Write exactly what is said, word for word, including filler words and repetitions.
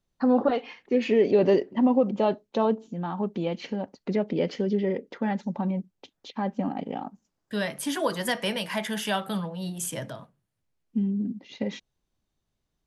他们会就是有的他们会比较着急嘛，会别车，不叫别车，就是突然从旁边插进来这样子。对，其实我觉得在北美开车是要更容易一些的。嗯，确实。